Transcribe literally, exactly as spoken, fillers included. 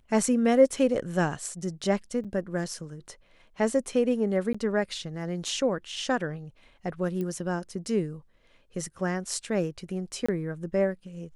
As he meditated thus, dejected but resolute, hesitating in every direction, and in short shuddering at what he was about to do, his glance strayed to the interior of the barricade.